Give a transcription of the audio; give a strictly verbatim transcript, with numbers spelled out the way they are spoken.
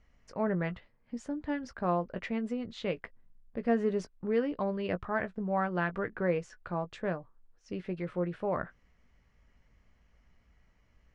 This ornament is sometimes called a transient shake because it is really only a part of the more elaborate grace called trill. See Figure forty-four.